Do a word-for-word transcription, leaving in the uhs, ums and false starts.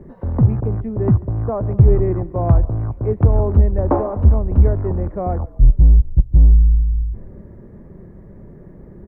We can do this, thoughts and good it in bars. It's all in the dust from the earth and the cars.